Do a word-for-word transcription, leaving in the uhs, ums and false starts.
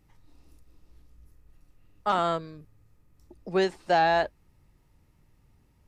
Um, with that,